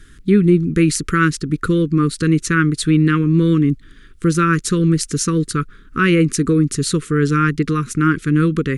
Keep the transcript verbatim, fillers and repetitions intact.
You needn't be surprised to be called most any time between now and morning, for as I told Mister Salter, I ain't a-going to suffer as I did last night for nobody.